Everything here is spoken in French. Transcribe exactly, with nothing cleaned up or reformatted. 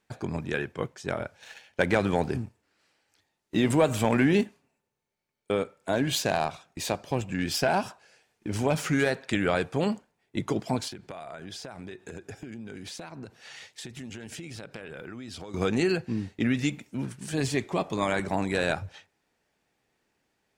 comme on dit à l'époque, c'est la guerre de Vendée. Et il voit devant lui euh, un hussard. Il s'approche du hussard, il voit Fluette qui lui répond. Il comprend que ce n'est pas un hussard, mais euh, une hussarde. C'est une jeune fille qui s'appelle Louise Rogrenil. Mm. Il lui dit « Vous faisiez quoi pendant la Grande Guerre ?»